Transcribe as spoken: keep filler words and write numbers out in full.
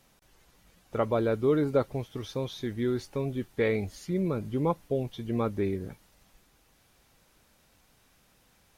Trabalhadores da construção civil estão de pé em cima de uma ponte de madeira.